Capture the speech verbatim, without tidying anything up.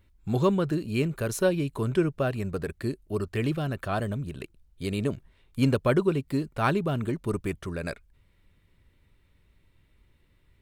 முஹம்மது ஏன் கர்சாயை கொன்றிருப்பார் என்பதற்கு ஒரு தெளிவான காரணம் இல்லை, எனினும் இந்த படுகொலைக்கு தாலிபான்கள் பொறுப்பேற்றுள்ளனர்.